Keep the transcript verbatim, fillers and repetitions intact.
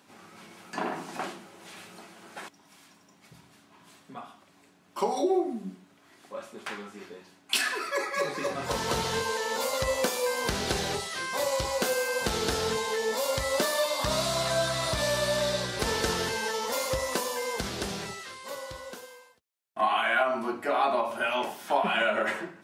Mach. Komm! Ich weiß nicht, wo das hier geht. Muss ich machen. I am the god of hellfire.